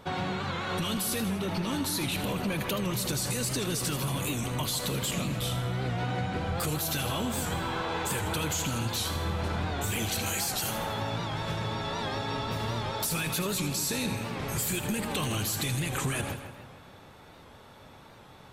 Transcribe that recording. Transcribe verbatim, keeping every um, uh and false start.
neunzehnhundertneunzig baut McDonald's das erste Restaurant in Ostdeutschland. Kurz darauf wird Deutschland Weltmeister. zweitausendzehn führt McDonald's den McWrap